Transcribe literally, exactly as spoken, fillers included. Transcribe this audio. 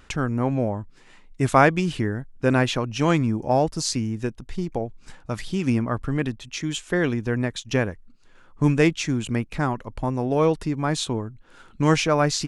turn no more. If I be here, then I shall join you all to see that the people of Helium are permitted to choose fairly their next Jeddak. Whom they choose may count upon the loyalty of my sword, nor shall I seek